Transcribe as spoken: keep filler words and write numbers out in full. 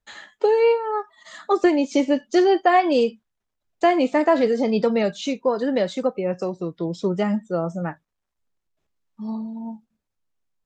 对呀、哦，所以你其实就是在你在你上大学之前，你都没有去过，就是没有去过别的州属读书这样子哦，是吗？哦，